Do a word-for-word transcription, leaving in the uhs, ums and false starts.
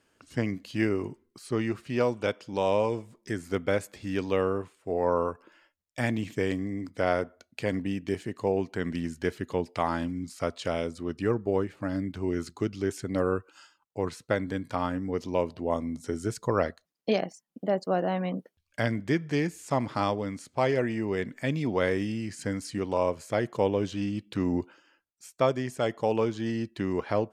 Thank you. So you feel that love is the best healer for anything that can be difficult in these difficult times, such as with your boyfriend who is good listener or spending time with loved ones. Is this correct? Yes, that's what I meant. And did this somehow inspire you in any way, since you love psychology, to study psychology to help